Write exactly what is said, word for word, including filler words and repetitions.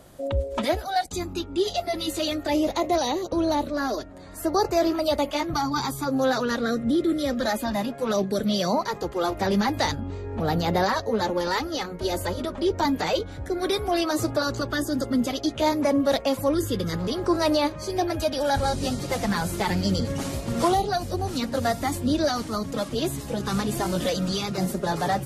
Dan ular cantik di Indonesia yang terakhir adalah ular laut. Sebuah teori menyatakan bahwa asal mula ular laut di dunia berasal dari Pulau Borneo atau Pulau Kalimantan. Mulanya adalah ular welang yang biasa hidup di pantai, kemudian mulai masuk ke laut lepas untuk mencari ikan dan berevolusi dengan lingkungannya hingga menjadi ular laut yang kita kenal sekarang ini. Ular laut umumnya terbatas di laut-laut tropis, terutama di Samudra India dan sebelah barat